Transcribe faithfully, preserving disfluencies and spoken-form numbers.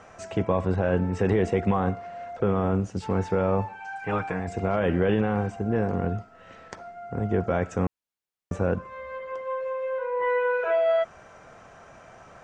Just keep off his head. He said, here, take mine. Put it on, switch my throw. He looked at me and said, all right, you ready now? I said, yeah, I'm ready. And I give it back to him. His head.